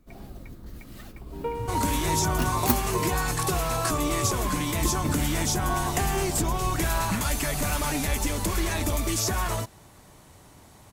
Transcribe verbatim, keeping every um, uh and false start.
映像が毎回絡まり焼いてよ取り合いドンピシャの